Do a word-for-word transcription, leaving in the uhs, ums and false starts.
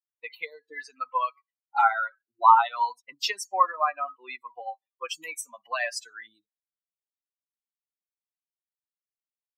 The characters in the book are wild and just borderline unbelievable, which makes them a blast to read.